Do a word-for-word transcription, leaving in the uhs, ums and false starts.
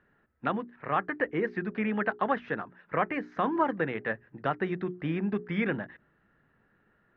නමුත් රටට එය සිදු කිරීමට අවශ්‍ය නම් රටේ සංවර්ධනයට ගත යුතු තීන්දුව තීරණ